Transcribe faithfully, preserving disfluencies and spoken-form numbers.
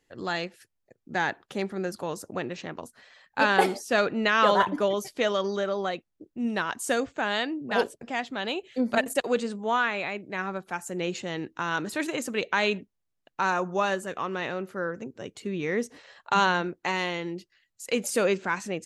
life that came from those goals went to shambles. Um, so now like, goals feel a little like not so fun, not right. so cash money, mm-hmm. but so, which is why I now have a fascination, um, especially as somebody I uh, was like on my own for I think like two years. Um, and it's so it fascinates